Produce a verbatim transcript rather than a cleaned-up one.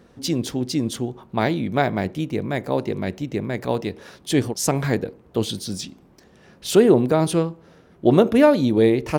进出进出，买与卖，买低点卖高点，买低点卖高点，最后伤害的都是自己。所以我们刚刚说，我们不要以为它